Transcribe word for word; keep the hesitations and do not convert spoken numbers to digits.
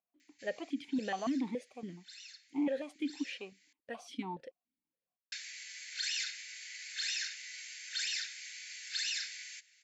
La petite fille malade restait là. Elle restait couchée, patiente.